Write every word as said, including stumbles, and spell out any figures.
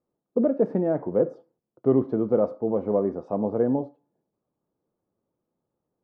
Zoberte si nejakú vec, ktorú ste doteraz považovali za samozrejmosť,